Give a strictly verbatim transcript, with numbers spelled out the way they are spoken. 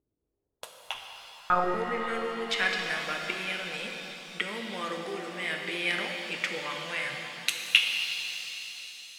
Awobi ma nongo cati namba abiro ni dong mot gulu me abiro i tuk angwen.